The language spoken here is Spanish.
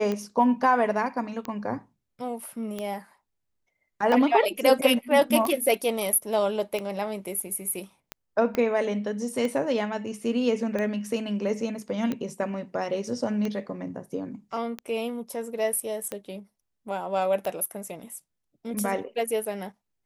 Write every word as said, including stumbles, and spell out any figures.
es con K, ¿verdad? Camilo con K. Uf, ni idea. A lo Vale, mejor vale, sí creo es el que, creo que mismo. quién sé quién es, lo, lo tengo en la mente, sí, sí, sí. Ok, vale, entonces esa se llama The City, es un remix en inglés y en español y está muy padre. Esas son mis recomendaciones. Ok, muchas gracias, oye. Voy a, voy a guardar las canciones. Muchísimas Vale, gracias, Ana.